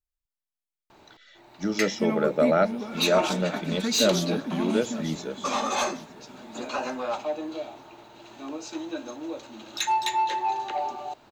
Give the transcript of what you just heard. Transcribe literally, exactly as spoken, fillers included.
Just a sobre de l'arc hi ha una finestra amb motllures llises.